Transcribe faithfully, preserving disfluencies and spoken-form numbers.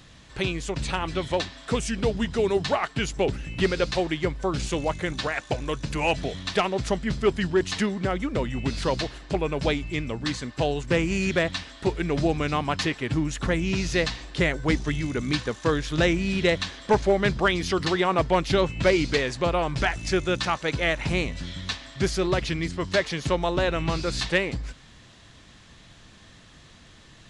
Paying some time to vote, cause you know we gonna rock this boat. Give me the podium first so I can rap on the double. Donald Trump, you filthy rich dude, now you know you in trouble. Pulling away in the recent polls, baby. Putting a woman on my ticket who's crazy. Can't wait for you to meet the first lady. Performing brain surgery on a bunch of babies. But I'm back to the topic at hand. This election needs perfection, so I'ma let them understand.